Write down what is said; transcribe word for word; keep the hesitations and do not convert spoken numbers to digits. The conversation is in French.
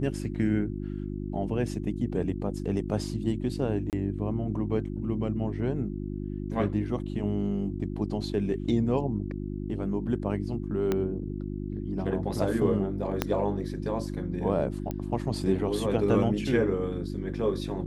c'est que en vrai, cette équipe, elle est pas, elle est pas si vieille que ça. Elle est vraiment global- globalement jeune. Il y a Ouais. des joueurs qui ont des potentiels énormes. Evan Mobley, par exemple, euh, il a J'allais un penser à lui, ouais, plafond. même Darius Garland, et cetera. C'est quand même des. Ouais, fran- franchement, c'est des Des joueurs gros joueurs. Et super Donovan Mitchell, talentueux. euh, ce mec-là aussi, on en